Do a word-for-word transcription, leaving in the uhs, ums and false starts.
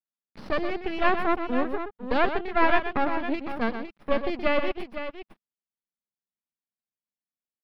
शल्य क्रिया से पूर्व दर्द निवारक औषधिक संग प्रतिजैविक